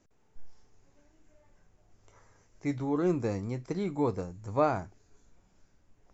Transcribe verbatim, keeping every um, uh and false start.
ты дурында не три года два